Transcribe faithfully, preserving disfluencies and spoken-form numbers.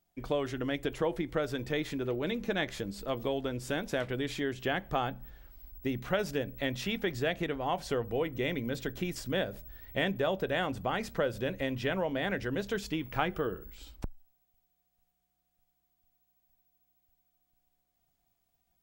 enclosure to make the trophy presentation to the winning connections of Golden Sense after this year's jackpot. The president and chief executive officer of Boyd Gaming, Mister Keith Smith, and Delta Downs vice president and general manager, Mister Steve Kuipers.